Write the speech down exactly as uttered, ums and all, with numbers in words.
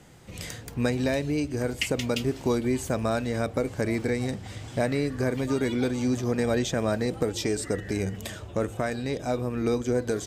महिलाएं भी घर संबंधित कोई भी सामान यहाँ पर ख़रीद रही हैं, यानी घर में जो रेगुलर यूज होने वाली सामानें परचेज़ करती हैं। और फाइनली अब हम लोग जो है दर्शन